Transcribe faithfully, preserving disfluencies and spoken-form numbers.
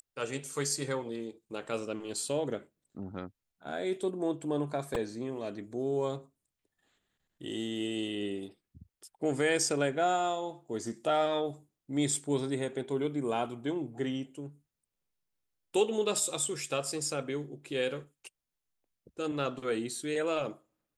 a gente foi se reunir na casa da minha sogra. Aham. Aí todo mundo tomando um cafezinho lá de boa. E conversa legal, coisa e tal. Minha esposa de repente olhou de lado, deu um grito. Todo mundo ass- assustado, sem saber o o que era. Que danado é isso? E ela